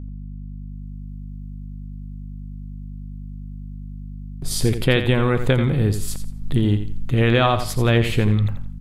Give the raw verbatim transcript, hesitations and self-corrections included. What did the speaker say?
Circadian rhythm is the daily oscillation